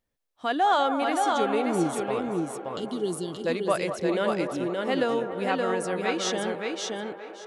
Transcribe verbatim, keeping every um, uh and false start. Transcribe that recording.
حالا میرسی جلوی میزبان. اگه رزرو داری با اطمینان میگی Hello, we have a reservation.